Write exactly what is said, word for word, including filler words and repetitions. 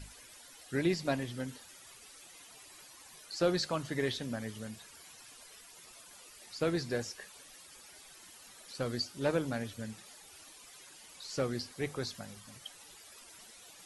release management, service configuration management, service desk, service level management, service request management.